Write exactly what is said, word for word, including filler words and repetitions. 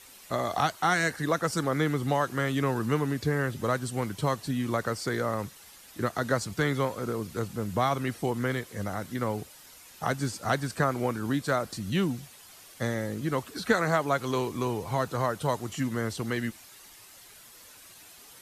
Uh, I, I actually, like I said, my name is Mark, man. You don't remember me, Terrence, but I just wanted to talk to you. Like I say, um, you know, I got some things on that was, that's been bothering me for a minute, and I, you know, I just, I just kind of wanted to reach out to you, and you know, just kind of have like a little, little heart-to-heart talk with you, man. So maybe.